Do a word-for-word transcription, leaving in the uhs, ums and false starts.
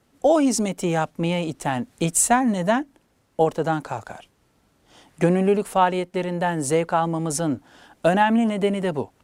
o hizmeti yapmaya iten içsel neden ortadan kalkar. Gönüllülük faaliyetlerinden zevk almamızın önemli nedeni de bu.